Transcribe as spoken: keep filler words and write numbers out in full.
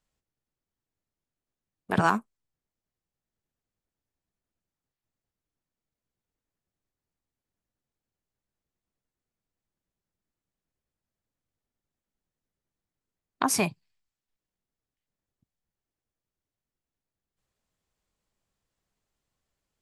¿verdad? Ah, sí.